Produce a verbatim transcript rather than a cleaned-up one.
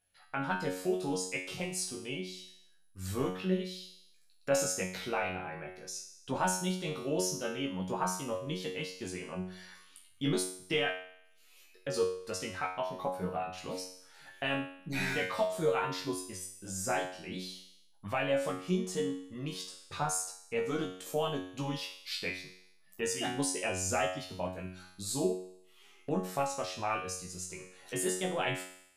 Anhand der Fotos erkennst du nicht wirklich, dass es der kleine iMac ist. Du hast nicht den großen daneben und du hast ihn noch nicht in echt gesehen. Und ihr müsst, der, also das Ding hat noch einen Kopfhöreranschluss. Ähm, der Kopfhöreranschluss ist seitlich, weil er von hinten nicht passt. Er würde vorne durchstechen. Deswegen ja. musste er seitlich gebaut werden. So unfassbar schmal ist dieses Ding. Es ist ja nur ein